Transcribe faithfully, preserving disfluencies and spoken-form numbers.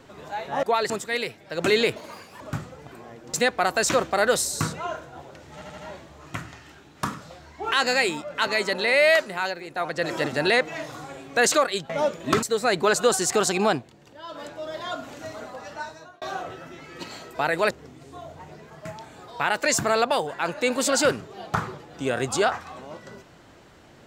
Kualis pun suka ilih, taga balili. Snap para atas skor para dos. Agagay, agay janlep, ni hagar kita ka janlep, janlep, janlep. Tas skor i limos dos na, igualas dos, skor sa gimuan. Para igualas. Para tres para Labaw ang team Konsolasyon. Tia Regia.